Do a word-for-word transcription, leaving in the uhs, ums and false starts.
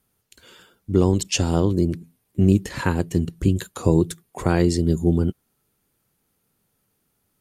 Blond child in knit hat and pink coat cries in a woman